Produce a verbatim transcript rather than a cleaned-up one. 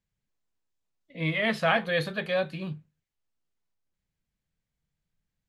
Y exacto, y eso te queda a ti.